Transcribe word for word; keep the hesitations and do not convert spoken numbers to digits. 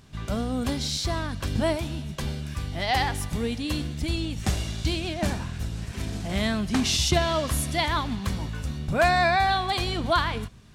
Oh, the shark, babe, has pretty teeth, dear, and he shows them pearly white.